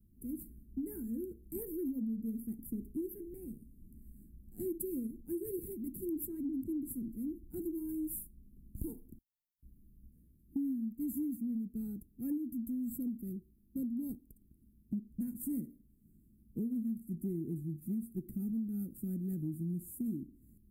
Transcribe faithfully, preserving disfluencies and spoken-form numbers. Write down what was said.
No, everyone will be affected, even me. Oh dear, I really hope the King Poseidon can think of something, otherwise, pop. Hmm, this is really bad. I need to do something. But what? That's it. All we have to do is reduce the carbon dioxide levels in the sea.